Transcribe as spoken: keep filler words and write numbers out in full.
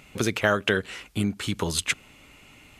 was a character in people's dreams.